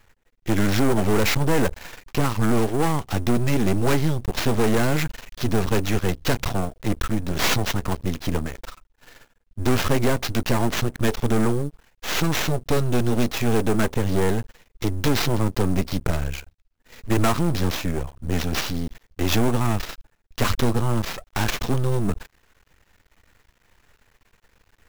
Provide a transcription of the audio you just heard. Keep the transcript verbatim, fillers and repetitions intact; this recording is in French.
Et le jeu en vaut la chandelle, car le roi a donné les moyens pour ce voyage qui devrait durer quatre ans et plus de cent cinquante mille kilomètres. Deux frégates de quarante-cinq mètres de long, cinq cents tonnes de nourriture et de matériel et deux cent vingt hommes d'équipage. Des marins bien sûr, mais aussi des géographes, cartographes, astronomes,